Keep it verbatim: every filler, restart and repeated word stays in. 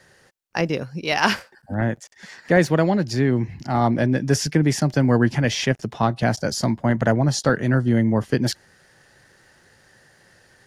I do. Yeah. All right. Guys, what I want to do, um, and this is going to be something where we kind of shift the podcast at some point, but I want to start interviewing more fitness